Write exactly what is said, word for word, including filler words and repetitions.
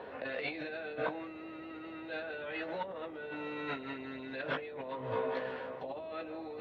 أإذا كنا عظاما نخرة قالوا